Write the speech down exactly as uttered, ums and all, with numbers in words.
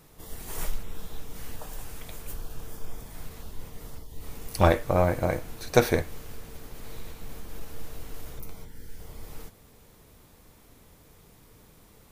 Ouais, ouais, ouais, ouais, tout à fait.